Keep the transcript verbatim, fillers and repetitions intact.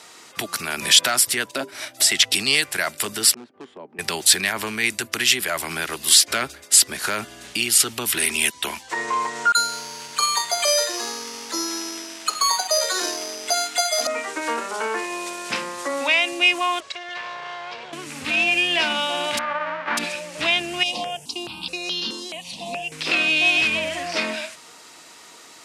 пук на нещастията, всички ние трябва да сме способни да оценяваме и да преживяваме радостта, смеха и забавлението.